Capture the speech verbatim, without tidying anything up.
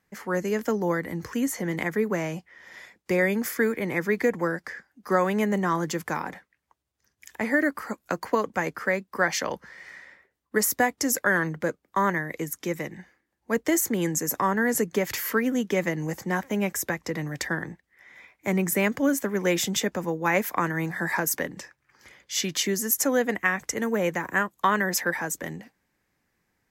worthy of the Lord and please him in every way, bearing fruit in every good work, growing in the knowledge of God. I heard a, cr- a quote by Craig Groeschel, "Respect is earned, but honor is given." What this means is honor is a gift freely given with nothing expected in return. An example is the relationship of a wife honoring her husband. She chooses to live and act in a way that honors her husband.